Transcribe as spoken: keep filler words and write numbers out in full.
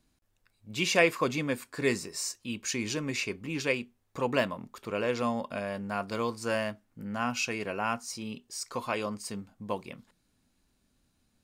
Dzisiaj wchodzimy w kryzys i przyjrzymy się bliżej problemom, które leżą na drodze naszej relacji z kochającym Bogiem.